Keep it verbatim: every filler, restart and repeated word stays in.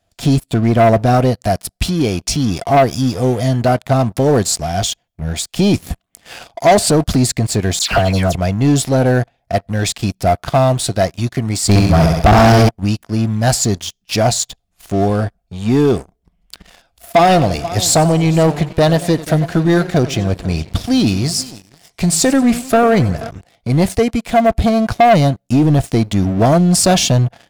Keith to read all about it. That's P-A-T-R-E-O-N dot com forward slash Nurse Keith. Also, please consider signing up my newsletter at nurse keith dot com so that you can receive my bi-weekly message just for you. Finally, if someone you know could benefit from career coaching with me, please consider referring them. And if they become a paying client, even if they do one session,